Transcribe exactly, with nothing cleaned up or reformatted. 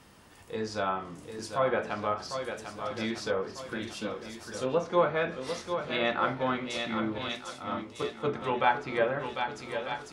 is um is probably about ten bucks probably about ten bucks to do, so it's pretty cheap. So let's go ahead and I'm going to um, put put the grill back together.